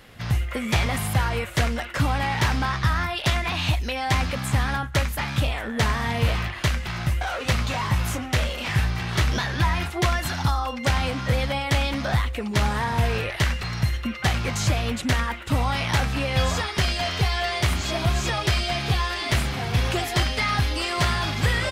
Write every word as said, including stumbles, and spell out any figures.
Then I saw you from the corner of my eye, and it hit me like a ton of bricks, I can't lie. Oh, you got to me. My life was alright, living in black and white, but you changed my point of view. Show me your colors, show me your colors, 'cause without you I'm blue.